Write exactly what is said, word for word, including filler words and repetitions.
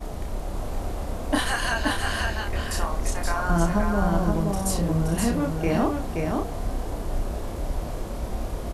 그렇죠. 제가 아, 한번 한번 질문을 해볼게요. 해볼게요.